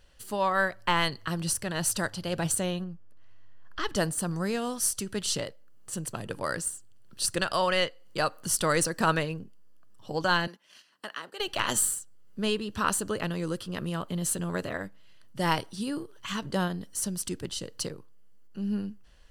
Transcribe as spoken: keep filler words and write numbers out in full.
For, and I'm just going to start today by saying I've done some real stupid shit since my divorce. I'm just going to own it. Yep, the stories are coming. Hold on. And I'm going to guess, maybe, possibly, I know you're looking at me all innocent over there, that you have done some stupid shit too. Mm-hmm.